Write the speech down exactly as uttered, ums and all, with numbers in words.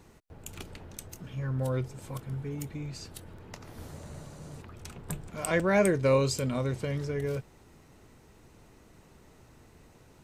I hear more of the fucking babies. I'd rather those than other things, I guess.